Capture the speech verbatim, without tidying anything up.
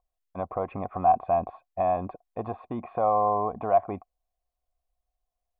and approaching it from that sense. And it just speaks so directly